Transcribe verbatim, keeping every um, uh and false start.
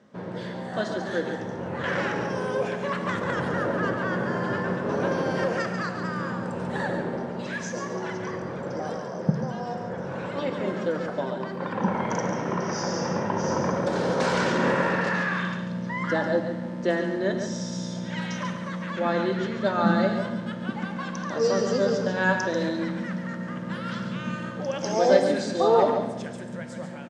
Plus just pretty. I think they're fun. De Dennis, why did you die? That's not supposed to happen. Was I too slow?